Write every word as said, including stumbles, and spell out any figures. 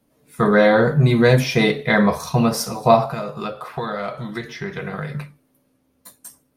Sa réir, ní raibh sé ar mo chumas glacadh le cúireadh Richard an oireag.